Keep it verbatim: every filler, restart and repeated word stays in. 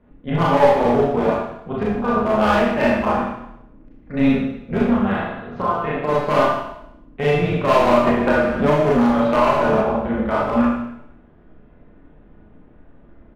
Ihan ok lukuja, mutta sitten kun katsotaan vähän eteenpäin, niin nythän me saatiin tuossa ei niin kauan sitten jonkun näköistä aselevon tynkää tuonne